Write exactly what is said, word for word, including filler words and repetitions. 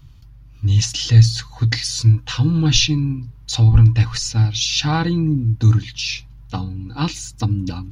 Нийслэлээс хөдөлсөн таван машин цувран давхисаар шаарын дөрлөж даван алс замдаа.